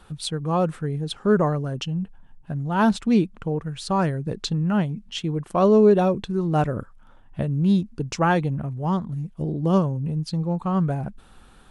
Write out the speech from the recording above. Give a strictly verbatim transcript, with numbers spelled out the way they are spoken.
of Sir Godfrey has heard our legend, and last week told her sire that tonight she would follow it out to the letter, and meet the dragon of Wantley alone in single combat.